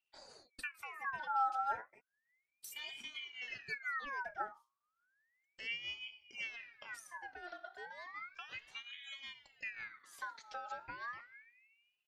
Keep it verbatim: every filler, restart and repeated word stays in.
Sektörü